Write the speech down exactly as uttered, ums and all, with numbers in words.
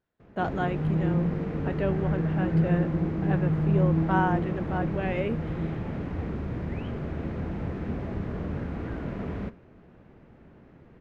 that, like, you know, I don't want her to ever feel bad in a bad way.